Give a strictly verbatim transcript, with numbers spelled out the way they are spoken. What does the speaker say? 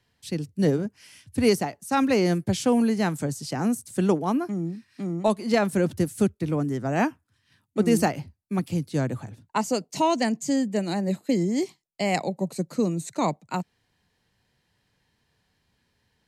skilt nu. För det är så här, Samla är en personlig jämförelsetjänst för lån. Mm, mm. Och jämför upp till fyrtio långivare. Och mm. det är så här, man kan inte göra det själv. Alltså ta den tiden och energi eh, och också kunskap att